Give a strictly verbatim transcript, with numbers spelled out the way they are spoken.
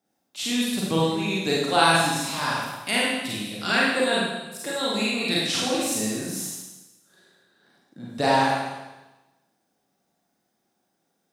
choose to believe the glass is half empty, I'm gonna, it's gonna lead me to choices that